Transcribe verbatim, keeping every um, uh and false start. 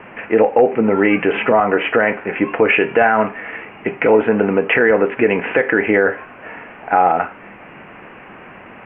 It'll open the reed to stronger strength. If you push it down, it goes into the material that's getting thicker here. Uh,